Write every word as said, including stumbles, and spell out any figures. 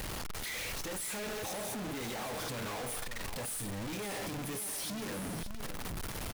Deshalb hoffen wir ja auch darauf, dass Sie mehr investieren.